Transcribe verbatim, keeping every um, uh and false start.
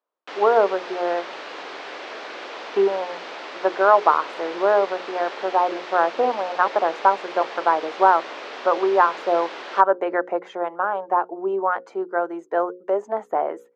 We're over here being the girl bosses. We're over here providing for our family, and not that our spouses don't provide as well, but we also have a bigger picture in mind that we want to grow these build businesses